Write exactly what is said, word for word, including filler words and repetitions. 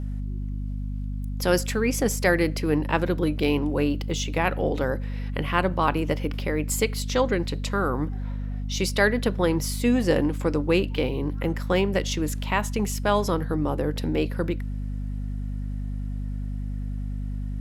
So as Teresa started to inevitably gain weight as she got older and had a body that had carried six children to term, she started to blame Susan for the weight gain and claimed that she was casting spells on her mother to make her be-